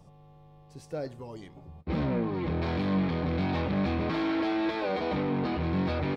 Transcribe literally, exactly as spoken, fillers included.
to stage volume.